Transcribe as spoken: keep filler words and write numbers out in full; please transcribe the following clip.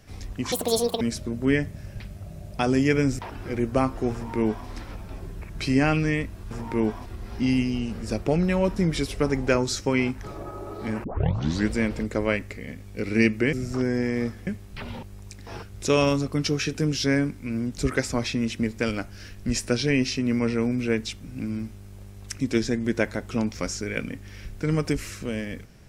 i wszystko nie spróbuję, ale jeden z rybaków był pijany, był i zapomniał o tym i przez przypadek dał swojej z jedzenia ten kawałek ryby, z, co zakończyło się tym, że córka stała się nieśmiertelna. Nie starzeje się, nie może umrzeć i to jest jakby taka klątwa Syreny. Ten motyw